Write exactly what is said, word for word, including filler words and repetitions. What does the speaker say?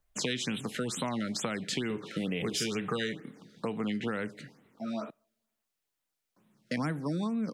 Station is the first song on side two, which is a great opening track. Uh, am I wrong,